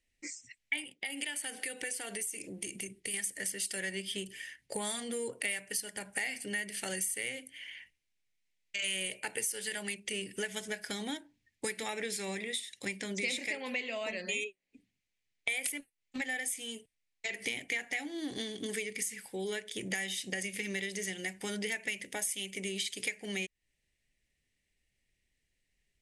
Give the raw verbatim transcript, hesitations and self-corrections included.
É, é engraçado porque o pessoal desse, de- de- tem essa essa história de que quando é, a pessoa está perto, né, de falecer, é, a pessoa geralmente levanta da cama, ou então abre os olhos, ou então diz Sempre que tem quer uma melhora, né? comer. É sempre melhor assim. é, Tem, tem até um, um, um vídeo que circula aqui das, das enfermeiras dizendo, né? Quando de repente o paciente diz que quer comer,